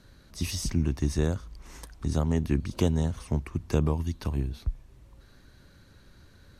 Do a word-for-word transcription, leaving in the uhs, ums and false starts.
Difficile le désert, les armées de Bikaner sont toutes d'abord victorieuses.